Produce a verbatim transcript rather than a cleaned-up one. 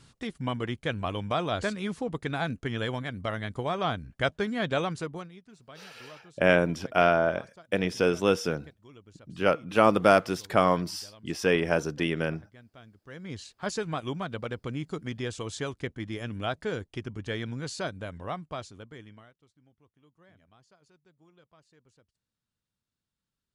aktif memberikan maklum balas dan info berkenaan penyelewangan barangan kawalan. Katanya dalam serbuan itu sebanyak dua ratus. And uh, and he says, listen, Jo- John the Baptist comes, you say he has a demon. Hasil maklumat daripada pengikut media sosial K P D N Melaka, kita berjaya mengesan dan merampas lebih lima ratus lima puluh kilogram. Masak serta gula pasir bersama.